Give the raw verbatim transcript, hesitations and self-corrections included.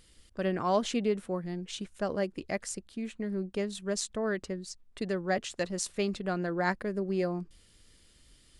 But in all she did for him, she felt like the executioner who gives restoratives to the wretch that has fainted on the rack or the wheel.